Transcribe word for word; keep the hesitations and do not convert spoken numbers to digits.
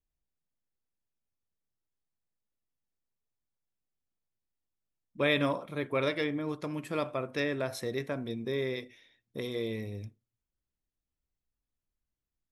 Bueno, recuerda que a mí me gusta mucho la parte de la serie también de, eh,